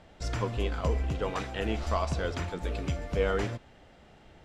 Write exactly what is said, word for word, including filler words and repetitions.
poking out. You don't want any crosshairs because they can be very